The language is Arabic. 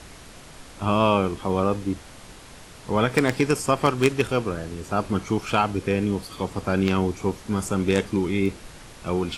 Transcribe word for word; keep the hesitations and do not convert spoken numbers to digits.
اه الحوارات دي. ولكن اكيد السفر بيدي خبرة، يعني ساعات ما تشوف شعب تاني وثقافة تانية، وتشوف مثلا بياكلوا ايه او